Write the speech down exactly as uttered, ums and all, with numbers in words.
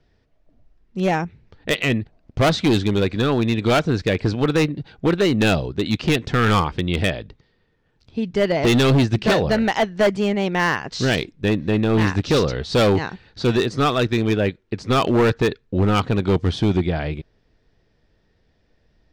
Yeah. And, and prosecutors are going to be like, no, we need to go after this guy, because what do they what do they know that you can't turn off in your head? He did it. They know he's the killer. The, the, the D N A match. Right. They they know Matched. he's the killer. So yeah. so the, it's not like they're going to be like, it's not worth it. We're not going to go pursue the guy.